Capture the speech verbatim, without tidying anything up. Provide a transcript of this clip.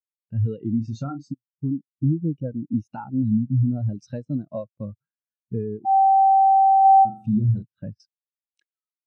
der hedder Elise Sørensen. Hun udvikler den i starten af nitten halvtredserne og for øh, fireoghalvtreds.